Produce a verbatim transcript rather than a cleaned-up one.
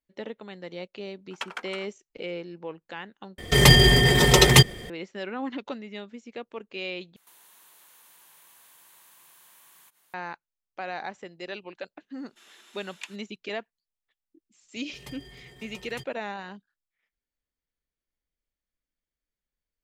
te recomendaría que visites el volcán, aunque debes tener una buena condición física porque yo- a- para ascender al volcán, bueno, ni siquiera, sí, ni siquiera para,